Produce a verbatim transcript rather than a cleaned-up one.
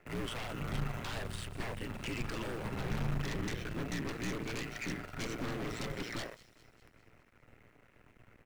Luzon, I have spotted Kitty Galore. The mission will be revealed at H Q. Let us know when the self-destruct.